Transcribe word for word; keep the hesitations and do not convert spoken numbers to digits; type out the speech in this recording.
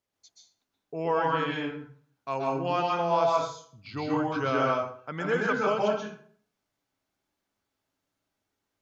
Oregon, a one-loss Georgia. I mean, there's, there's a bunch of